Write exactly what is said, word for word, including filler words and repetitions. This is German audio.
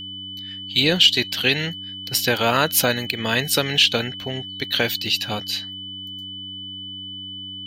Hier steht drin, dass der Rat seinen Gemeinsamen Standpunkt bekräftigt hat.